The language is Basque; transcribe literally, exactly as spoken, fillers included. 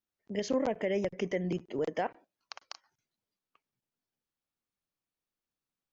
Gezurrak ere jakiten ditu, eta?